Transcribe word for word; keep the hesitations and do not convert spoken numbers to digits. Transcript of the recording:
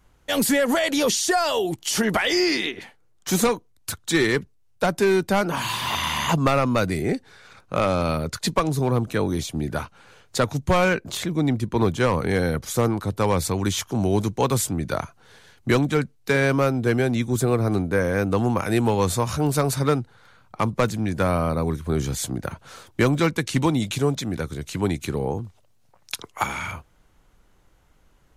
명수의 라디오 쇼 출발! 추석 특집 따뜻한 아, 말 한마디 아, 특집 방송을 함께하고 계십니다. 자, 구팔칠구 님 뒷번호죠. 예, 부산 갔다 와서 우리 식구 모두 뻗었습니다. 명절 때만 되면 이 고생을 하는데 너무 많이 먹어서 항상 살은 안 빠집니다. 라고 이렇게 보내주셨습니다. 명절 때 기본 이 킬로그램째입니다. 그죠? 기본 이 킬로그램. 아.